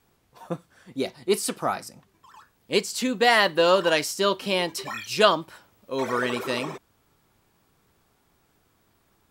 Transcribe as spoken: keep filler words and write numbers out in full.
Yeah, it's surprising. It's too bad, though, that I still can't jump over anything.